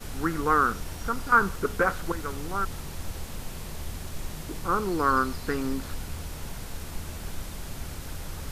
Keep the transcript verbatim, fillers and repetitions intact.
relearn. Sometimes the best way to learn is to unlearn things